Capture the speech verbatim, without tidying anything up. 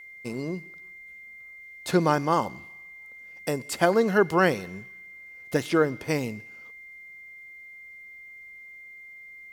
to my mom and telling her brain that you're in pain